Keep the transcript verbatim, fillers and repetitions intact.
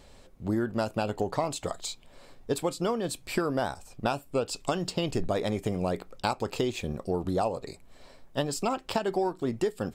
weird mathematical constructs. It's what's known as pure math, math that's untainted by anything like application or reality. And it's not categorically different